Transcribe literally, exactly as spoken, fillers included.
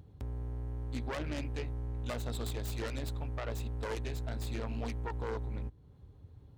Igualmente, las asociaciones con parasitoides han sido muy poco documentadas.